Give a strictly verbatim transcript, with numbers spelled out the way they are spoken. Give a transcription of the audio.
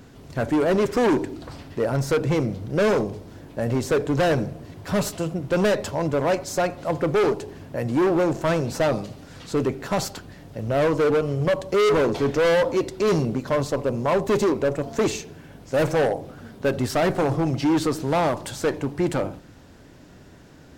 Have you any food? They answered him, No. And he said to them, Cast the net on the right side of the boat, and you will find some. So they cast, and now they were not able to draw it in because of the multitude of the fish. Therefore, the disciple whom Jesus loved said to Peter,